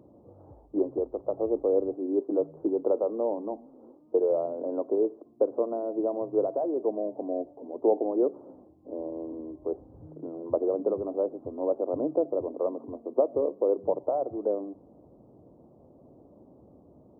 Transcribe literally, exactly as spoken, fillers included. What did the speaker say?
y en ciertos casos de poder decidir si los sigue tratando o no. Pero en lo que es personas, digamos, de la calle, como como como tú o como yo, eh, pues básicamente lo que nos da es son nuevas herramientas para controlar mejor nuestros datos, poder portar de un,